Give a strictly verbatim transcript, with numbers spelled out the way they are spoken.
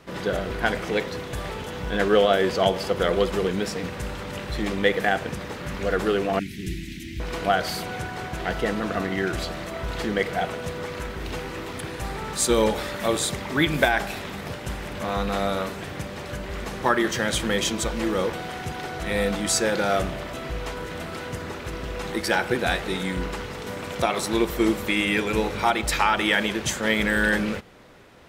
It uh, kind of clicked, and I realized all the stuff that I was really missing to make it happen. What I really wanted for the last, I can't remember how many years, to make it happen. So I was reading back on uh, part of your transformation, something you wrote, and you said um, exactly that, that you thought it was a little foofy, a little hotty-toddy, I need a trainer, and